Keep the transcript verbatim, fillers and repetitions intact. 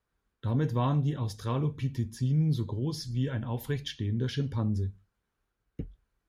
Damit waren die Australopithecinen so groß wie ein aufrecht stehender Schimpanse.